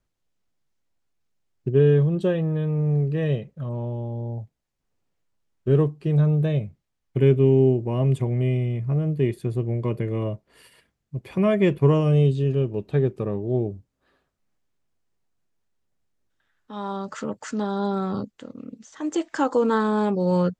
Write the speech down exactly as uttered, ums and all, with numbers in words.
집에 혼자 있는 게, 어, 외롭긴 한데, 그래도 마음 정리하는 데 있어서 뭔가 내가 편하게 돌아다니지를 못하겠더라고. 아, 그렇구나. 좀 산책하거나 뭐